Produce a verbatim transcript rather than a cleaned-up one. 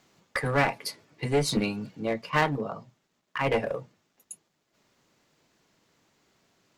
Correct positioning near Caldwell, Idaho.